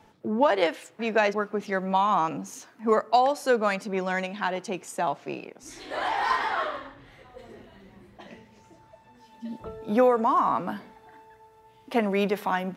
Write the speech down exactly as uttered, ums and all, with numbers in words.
What if you guys work with your moms who are also going to be learning how to take selfies? Your mom can redefine